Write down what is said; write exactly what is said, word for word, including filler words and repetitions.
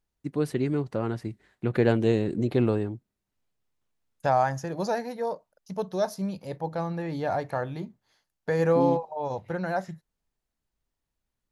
Tipo de series me gustaban así, los que eran de Nickelodeon. sea, en serio, vos sabés que yo, tipo, tuve así mi época donde veía iCarly, Mm, pero, pero no era así